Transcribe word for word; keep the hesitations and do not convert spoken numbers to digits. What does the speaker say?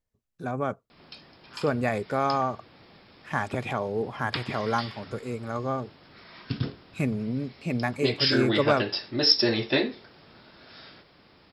แล้วแบบส่วนใหญ่ก็หาแถวแถวหาแถวแถวรังของตัวเองแล้วก็เห็นเห็นนางเอก Make พอดี sure we ก็แบบ haven't missed anything.